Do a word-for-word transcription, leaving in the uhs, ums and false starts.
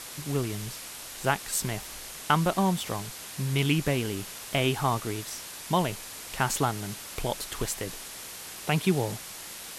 Williams, Zach Smith, Amber Armstrong, Millie Bailey, A. Hargreaves, Molly, Cass Landman, Plot Twisted. Thank you all.